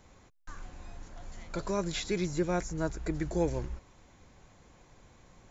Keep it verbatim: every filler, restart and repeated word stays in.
как влада четыре издевается над кобяковым